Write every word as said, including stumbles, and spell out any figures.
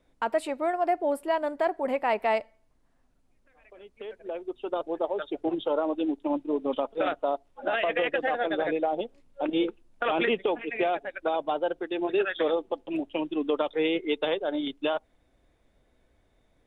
आता चिपळूणमध्ये पोहोचल्यानंतर पुढे काय काय? आपण थेट लाईव्ह दृश्य दाखवत आहोत. चिपळूण शहरामध्ये मुख्यमंत्री उद्धव ठाकरे आता दाखल झालेला आहे आणि गांधी चौक इथल्या बाजारपेठेमध्ये सर्वप्रथम मुख्यमंत्री उद्धव ठाकरे येत आहेत आणि इथल्या